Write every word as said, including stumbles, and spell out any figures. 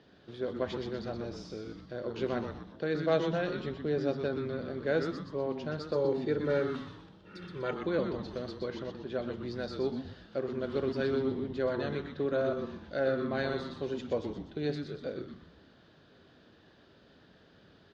właśnie związane z ogrzewaniem. To jest ważne i dziękuję za ten gest, bo często firmy markują tą swoją społeczną odpowiedzialność biznesu różnego rodzaju działaniami, które mają stworzyć pozór. Tu jest